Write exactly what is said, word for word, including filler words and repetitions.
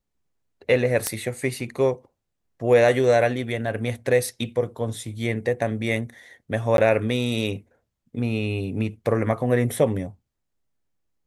el ejercicio físico puede ayudar a alivianar mi estrés y por consiguiente también mejorar mi, mi, mi problema con el insomnio.